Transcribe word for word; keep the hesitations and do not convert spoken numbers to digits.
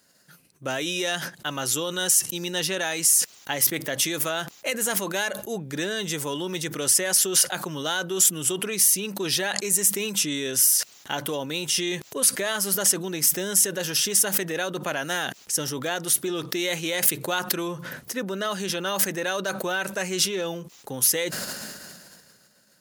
Bahia, Amazonas e Minas Gerais. A expectativa é desafogar o grande volume de processos acumulados nos outros cinco já existentes. Atualmente, os casos da segunda instância da Justiça Federal do Paraná são julgados pelo T R F quatro, Tribunal Regional Federal da Quarta Região, com sede